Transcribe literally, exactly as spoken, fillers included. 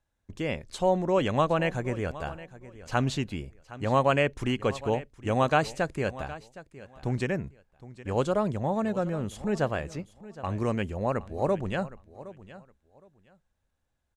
함께 처음으로 영화관에 가게 되었다. 잠시 뒤 영화관에 불이 꺼지고 영화가 시작되었다. 동재는 여자랑 영화관에 가면 손을 잡아야지. 안 그러면 영화를 뭐하러 보냐?